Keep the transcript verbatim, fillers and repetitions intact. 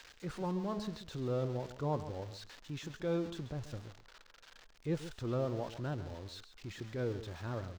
If one wanted to learn what God was, he should go to Bethel. If to learn what man was, he should go to Haran.